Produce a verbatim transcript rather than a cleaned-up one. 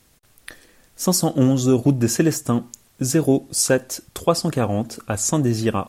cinq cent onze route des Célestins, zéro sept, trois cent quarante à Saint-Désirat